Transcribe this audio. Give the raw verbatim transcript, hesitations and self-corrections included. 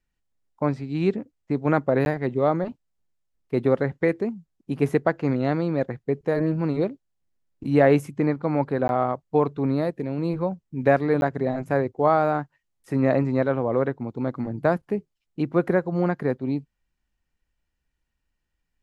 Conseguir tipo una pareja que yo ame, que yo respete y que sepa que me ame y me respete al mismo nivel. Y ahí sí tener como que la oportunidad de tener un hijo, darle la crianza adecuada, enseñar, enseñarle los valores como tú me comentaste, y pues crear como una criaturita